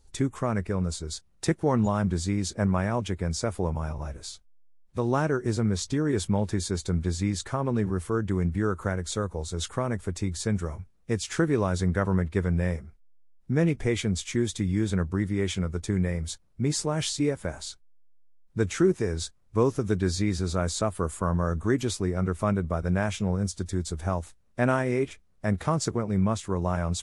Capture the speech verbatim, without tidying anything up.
two chronic illnesses, tick-borne Lyme disease and myalgic encephalomyelitis. The latter is a mysterious multisystem disease commonly referred to in bureaucratic circles as chronic fatigue syndrome, its trivializing government-given name. Many patients choose to use an abbreviation of the two names, M E slash C F S. The truth is, both of the diseases I suffer from are egregiously underfunded by the National Institutes of Health, N I H, and consequently must rely on